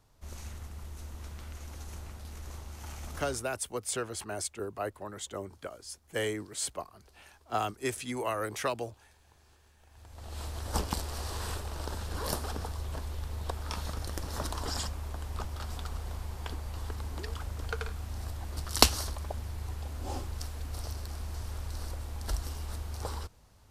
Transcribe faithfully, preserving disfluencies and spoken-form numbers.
Because that's what ServiceMaster by Cornerstone does. They respond. Um, if you are in trouble,